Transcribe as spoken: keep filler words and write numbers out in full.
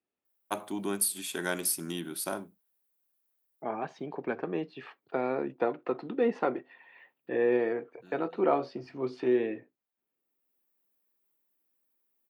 a tudo antes de chegar nesse nível, sabe? Ah, sim, completamente. Tá e tá tá tudo bem, sabe. Eh, é Uhum. natural, assim, se você